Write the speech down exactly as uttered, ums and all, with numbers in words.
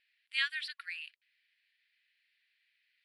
The others agree.